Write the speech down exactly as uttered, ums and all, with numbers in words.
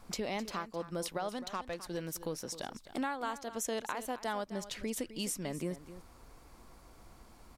to and tackled the most relevant topics within the school system. In our last episode, I sat down with Miz Teresa Eastman, the